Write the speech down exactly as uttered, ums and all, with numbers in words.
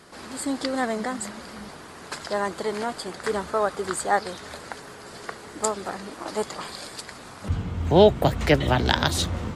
Dicen que una venganza. Que hagan tres noches, tiran fuegos artificiales, bombas, de todo. Oh, cualquier balazo.